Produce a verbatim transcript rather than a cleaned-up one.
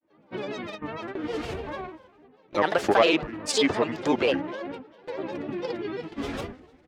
Number five, Stephen Dubé.